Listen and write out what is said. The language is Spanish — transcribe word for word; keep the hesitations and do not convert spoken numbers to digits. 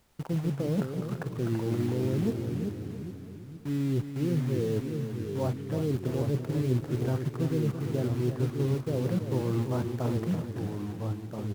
computador porque tengo uno bueno y sí, eh, básicamente los requerimientos gráficos de los, de los microjuegos de ahora son bastante, son bastante